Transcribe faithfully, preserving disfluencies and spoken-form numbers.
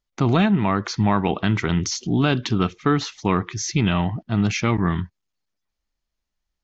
The landmark's marble entrance led to the first-floor casino and the showroom.